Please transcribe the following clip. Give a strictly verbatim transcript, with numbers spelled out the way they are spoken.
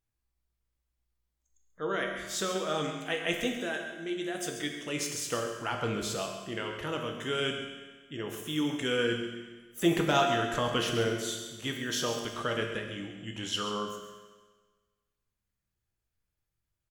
All right, so um, I, I think that maybe that's a good place to start wrapping this up. You know, kind of a good, you know, feel good, think about your accomplishments, give yourself the credit that you, you deserve.